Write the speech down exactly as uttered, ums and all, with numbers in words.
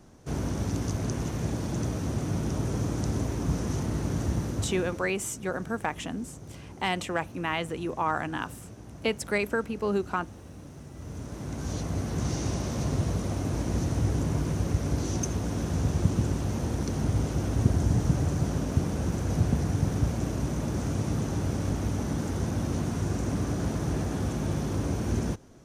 To embrace your imperfections and to recognize that you are enough. It's great for people who con-